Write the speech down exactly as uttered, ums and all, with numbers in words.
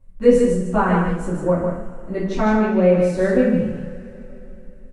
This is a fine piece of work, and a charming way of serving me.